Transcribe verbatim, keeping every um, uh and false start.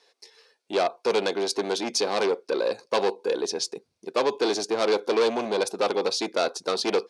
Ja todennäköisesti myös itse harjoittelee tavoitteellisesti. Ja tavoitteellisesti harjoittelu ei mun mielestä tarkoita sitä, että sitä on sidottu